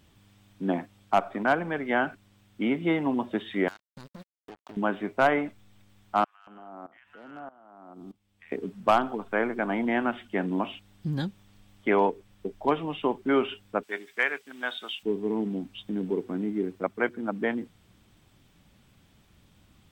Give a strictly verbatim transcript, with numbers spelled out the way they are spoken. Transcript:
Ναι. Απ' την άλλη μεριά, η ίδια η νομοθεσία που μας ζητάει ένα μπάγκο, θα έλεγα, να είναι ένας κενός, ναι. Και ο, ο κόσμος ο οποίος θα περιφέρεται μέσα στον δρόμο στην Εμποροπανήγυρη θα πρέπει να μπαίνει